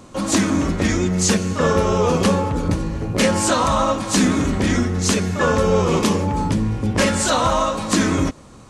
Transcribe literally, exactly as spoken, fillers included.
Too beautiful. It's all too beautiful. It's all too